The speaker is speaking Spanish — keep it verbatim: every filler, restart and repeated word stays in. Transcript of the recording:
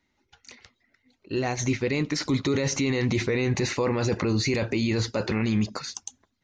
Las diferentes culturas tienen diferentes formas de producir apellidos patronímicos.